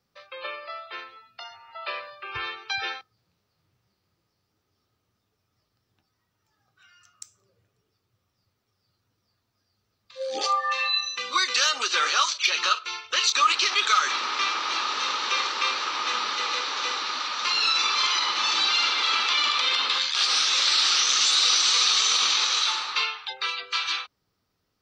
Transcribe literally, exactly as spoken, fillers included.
Checkup. Let's go to kindergarten.